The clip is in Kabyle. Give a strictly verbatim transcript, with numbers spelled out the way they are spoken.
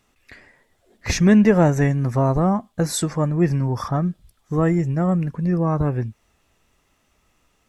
Kecmen-d yiɣerdayen n berra ad ssufɣen wid n uxxam, ẓẓay yid-neɣ am nekkni d Waɛraben.